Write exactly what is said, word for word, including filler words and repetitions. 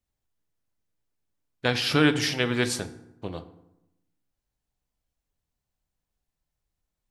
Ya şöyle düşünebilirsin bunu.